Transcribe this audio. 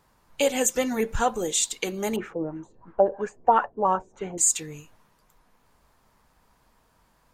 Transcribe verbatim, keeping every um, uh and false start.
It has been republished in many forms, but was thought lost to history.